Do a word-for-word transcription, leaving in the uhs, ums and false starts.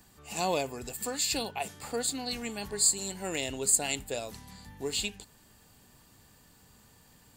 However, the first show I personally remember seeing her in was Seinfeld, where she